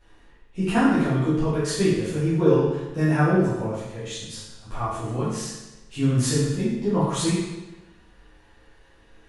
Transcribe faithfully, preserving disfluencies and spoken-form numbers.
He can become a good public speaker, for he will then have all the qualifications: a powerful voice, human sympathy, democracy,